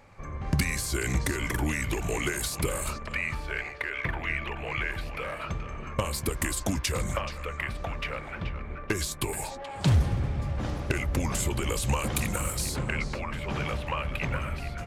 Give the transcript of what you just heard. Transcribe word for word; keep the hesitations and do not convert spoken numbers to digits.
Dicen que el ruido molesta. Dicen que el ruido molesta. Hasta que escuchan. Hasta que escuchan. Esto. El pulso de las máquinas. El pulso de las máquinas.